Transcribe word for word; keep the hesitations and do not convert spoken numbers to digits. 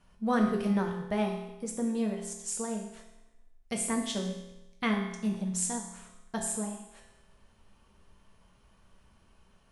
One who cannot obey is the merest slave, essentially, and in himself, a slave.